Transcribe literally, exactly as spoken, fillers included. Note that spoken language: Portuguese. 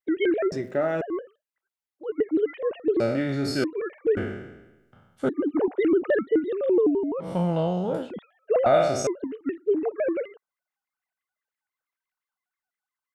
em casa, amigos do seu... Foi... Não, hoje... Acho,